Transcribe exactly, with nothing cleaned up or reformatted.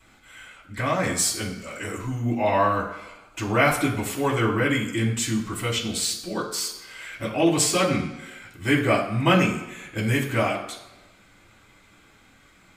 guys and, uh, who are drafted before they're ready into professional sports. And all of a sudden, they've got money and they've got